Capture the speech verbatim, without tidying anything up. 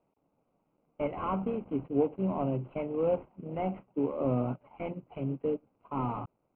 An artist is working on a canvas next to a hand painted car.